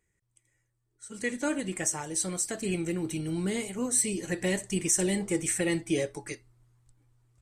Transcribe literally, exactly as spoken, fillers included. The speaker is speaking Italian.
Sul territorio di Casale sono stati rinvenuti numerosi reperti risalenti a differenti epoche.